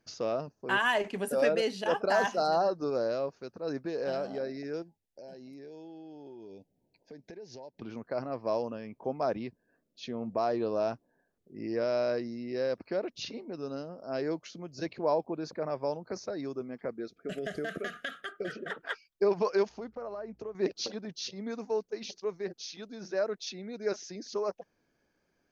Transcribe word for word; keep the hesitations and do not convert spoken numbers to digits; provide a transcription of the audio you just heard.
Só foi, ah, é que você foi era, beijar atrasado, tarde, né? É, eu fui atrasado. E, ah. e aí, aí eu... Foi em Teresópolis, no carnaval, né? Em Comari. Tinha um baile lá. E aí, é porque eu era tímido, né? Aí eu costumo dizer que o álcool desse carnaval nunca saiu da minha cabeça, porque eu voltei pra... eu, eu, eu fui para lá introvertido e tímido, voltei extrovertido e zero tímido, e assim sou até